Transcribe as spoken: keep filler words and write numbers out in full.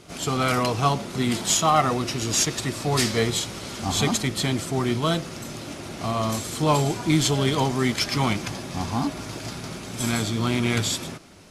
so that it'll help the solder, which is a sixty forty base, uh-huh. sixty ten forty lead, uh, flow easily over each joint. Uh-huh. And as Elaine asked,